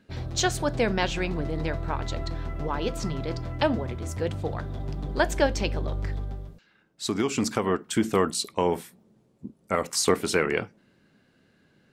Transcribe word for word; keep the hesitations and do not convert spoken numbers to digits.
just what they're measuring within their project, why it's needed, and what it is good for. Let's go take a look. So the oceans cover two-thirds of Earth's surface area.